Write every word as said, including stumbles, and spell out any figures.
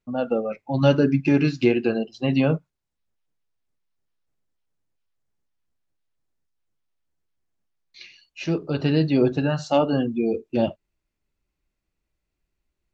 Onlar da var. Onları da bir görürüz, geri döneriz. Ne diyor? Şu ötede diyor, öteden sağa dönün diyor. Ya